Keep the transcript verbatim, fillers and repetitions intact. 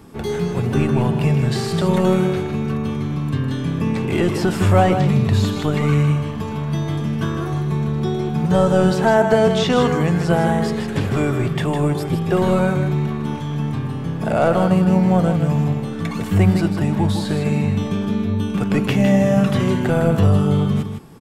When we walk in the store, it's a frightening display. Mothers hide their children's eyes and hurry towards the door. I don't even want to know the things that they will say, but they can't take our love.